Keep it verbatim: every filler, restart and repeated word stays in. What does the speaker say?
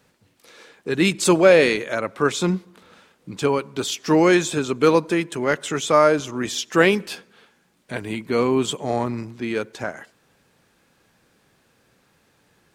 It eats away at a person until it destroys his ability to exercise restraint, and he goes on the attack.